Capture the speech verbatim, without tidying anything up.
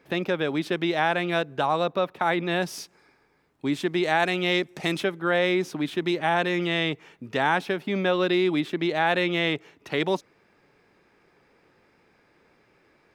Think of it. We should be adding a dollop of kindness. We should be adding a pinch of grace. We should be adding a dash of humility. We should be adding a table.